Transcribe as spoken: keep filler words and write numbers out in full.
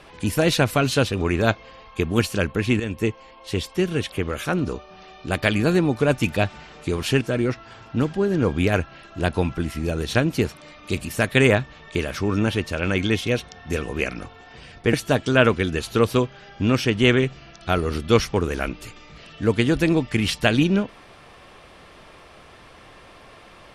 Quizá esa falsa seguridad que muestra el presidente se esté resquebrajando. La calidad democrática que observadores no pueden obviar la complicidad de Sánchez, que quizá crea que las urnas echarán a Iglesias del gobierno. Pero está claro que el destrozo no se lleve a los dos por delante. Lo que yo tengo cristalino